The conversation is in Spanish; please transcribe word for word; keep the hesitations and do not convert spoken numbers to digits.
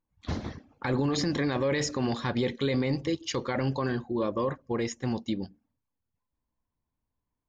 Algunos entrenadores como Javier Clemente chocaron con el jugador por este motivo.